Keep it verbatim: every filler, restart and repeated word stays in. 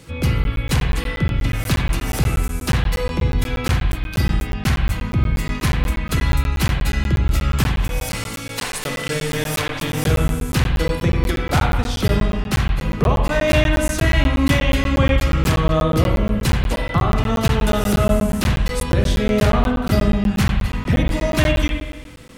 Especially on a clone. Hate will make you